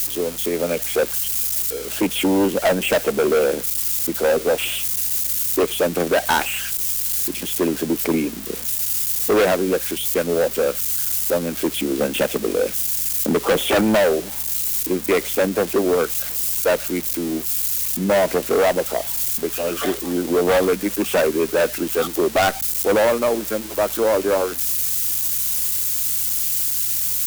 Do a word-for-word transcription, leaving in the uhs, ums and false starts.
so and even accept uh, fit shoes unshuttable uh, because of the extent of the ash, which is still to be cleaned. So we have electricity and water down in Fitzhugh and Chateaubriand. And the question now is the extent of the work that we do north of the Rabaca, because we, we've already decided that we can go back. Well, all now we can go back to all the orange.